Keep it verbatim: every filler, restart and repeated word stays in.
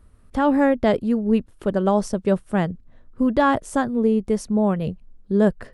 Tell her that you weep for the loss of your friend, who died suddenly this morning. Look,